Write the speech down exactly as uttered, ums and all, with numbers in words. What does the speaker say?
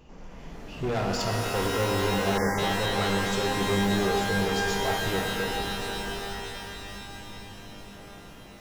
Here are some possible reasons why the Prime Minister didn't use Finland's party.